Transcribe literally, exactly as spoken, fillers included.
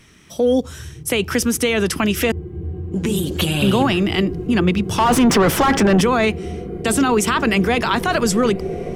whole, say, Christmas Day or the twenty-fifth going and, you know, maybe pausing to reflect and enjoy doesn't always happen. And Greg, I thought it was really